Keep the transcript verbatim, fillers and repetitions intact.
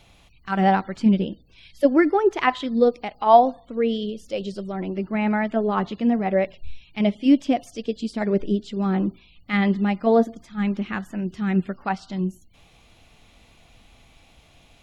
out of that opportunity. So we're going to actually look at all three stages of learning, the grammar, the logic, and the rhetoric, and a few tips to get you started with each one. And my goal is at the time to have some time for questions.